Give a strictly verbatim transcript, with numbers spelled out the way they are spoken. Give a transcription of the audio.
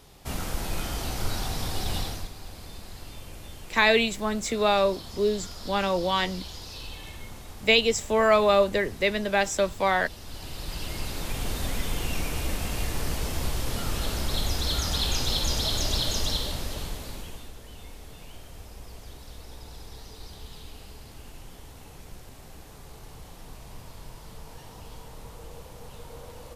Coyotes one two oh, Blues one oh one. Vegas four oh oh. They're, they've been the best so far.